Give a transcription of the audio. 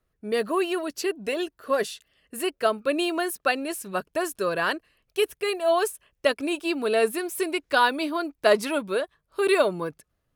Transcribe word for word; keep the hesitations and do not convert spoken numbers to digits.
مےٚ گوٚو یہ وٕچھتھ دل خۄش ز کمپنی منٛز پننس وقتس دوران کتھ کٔنۍ اوس تکنیکی ملٲزم سٕنٛد کامہ ہنٛد تجربہٕ ہُریومت۔